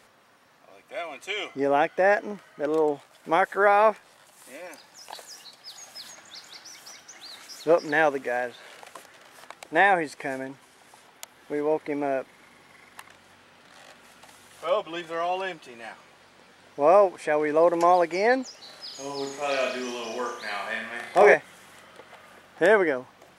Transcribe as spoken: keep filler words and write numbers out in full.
I like that one too. You like that one? That little Makarov? Yeah. Oh, now the guy's. Now he's coming. We woke him up. Well, I believe they're all empty now. Well, shall we load them all again? Oh, we probably ought to do a little work now, hadn't we? Okay. Here we go.